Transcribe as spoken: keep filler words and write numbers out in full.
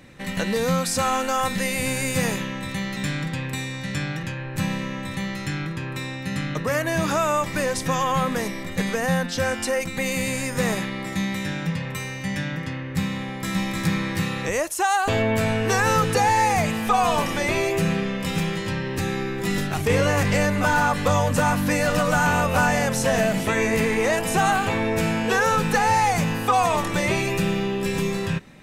A new song on the air, a brand new hope is forming. Adventure, take me there. It's a new day for me. I feel it in my bones, I feel alive, I am set free. It's a new day for me.